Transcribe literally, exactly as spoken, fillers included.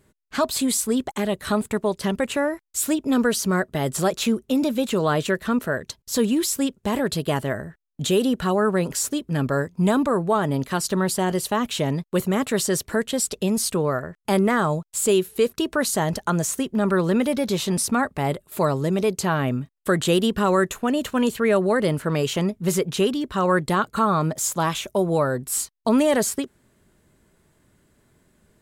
Helps you sleep at a comfortable temperature? Sleep Number Smart Beds let you individualize your comfort so you sleep better together. J D Power ranks Sleep Number number one in customer satisfaction with mattresses purchased in-store. And now, save fifty percent on the Sleep Number Limited Edition Smart Bed for a limited time. For J D Power twenty twenty-three award information, visit j d power dot com slash awards. Only at a Sleep